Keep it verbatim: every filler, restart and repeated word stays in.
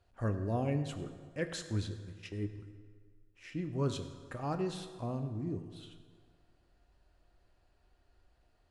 Her lines were exquisitely shapely. She was a goddess on wheels.